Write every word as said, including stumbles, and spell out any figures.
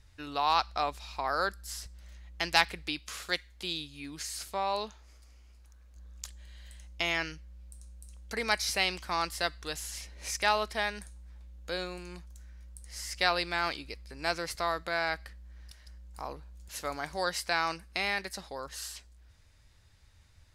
a lot of hearts, and that could be pretty useful. And pretty much same concept with skeleton. Boom. Skelly mount, you get the nether star back. I'll throw my horse down, and it's a horse.